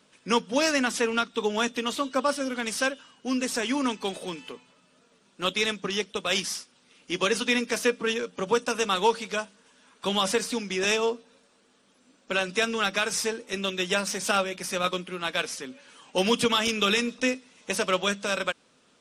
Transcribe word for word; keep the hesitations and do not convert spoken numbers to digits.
No pueden hacer un acto como este, no son capaces de organizar un desayuno en conjunto. No tienen proyecto país. Y por eso tienen que hacer propuestas demagógicas, como hacerse un video planteando una cárcel en donde ya se sabe que se va a construir una cárcel. O mucho más indolente, esa propuesta de repartición.